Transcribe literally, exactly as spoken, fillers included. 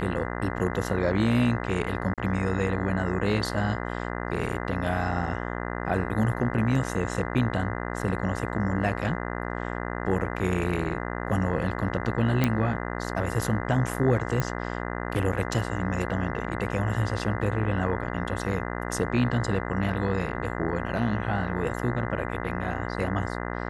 que lo- el producto salga bien, que el comprimido dé buena dureza, que tenga... Algunos comprimidos se, se pintan, se le conoce como laca, porque cuando el contacto con la lengua a veces son tan fuertes que lo rechazas inmediatamente y te queda una sensación terrible en la boca. Entonces se pintan, se le pone algo de, de jugo de naranja, algo de azúcar para que tenga, sea más,